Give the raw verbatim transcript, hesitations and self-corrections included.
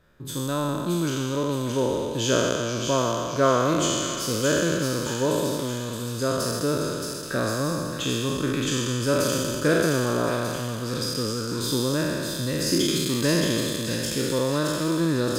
национално и международно ниво жалба ГАИ съвет на ръководството на организацията казва, че въпреки че организацията подкрепя намаляването на възрастта за гласуване, не всички студенти в студентския парламент на организацията